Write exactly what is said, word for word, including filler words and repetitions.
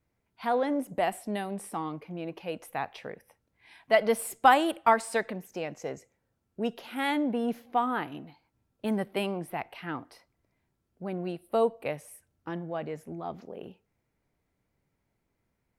Helen's best-known song communicates that truth, that despite our circumstances, we can be fine in the things that count when we focus on what is lovely.